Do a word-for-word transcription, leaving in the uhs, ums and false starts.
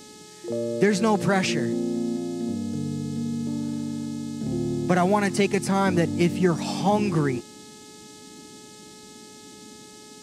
There's no pressure. But I want to take a time that if you're hungry,